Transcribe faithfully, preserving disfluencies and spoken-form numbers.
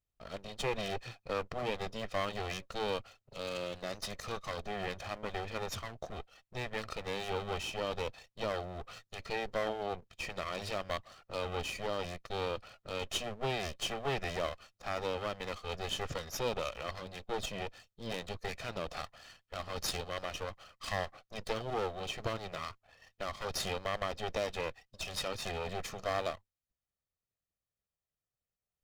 呃，离这里呃不远的地方有一个呃南极科考队员他们留下的仓库，那边可能有我需要的药物，你可以帮我去拿一下吗？呃，我需要一个呃治胃治胃的药，它的外面的盒子是粉色的，然后你过去一眼就可以看到它。然后企鹅妈妈说：“好，你等我，我去帮你拿。”然后企鹅妈妈就带着一群小企鹅就出发了。